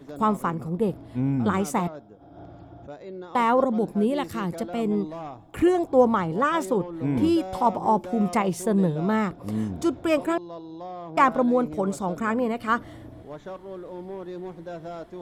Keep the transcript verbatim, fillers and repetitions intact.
ความฝันของเด็กหลายแสนแล้วระบบนี้แหละค่ะจะเป็นเครื่องตัวใหม่ล่าสุดที่ทปอ.ภูมิใจเสนอมากจุดเปลี่ยนครั้งการประมวลผลสองครั้งเนี่ยนะคะ